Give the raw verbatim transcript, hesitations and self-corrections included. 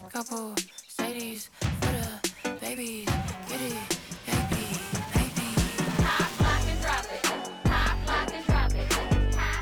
Couple ladies for the babies. Get it, baby, baby. Hop, lock, and drop it.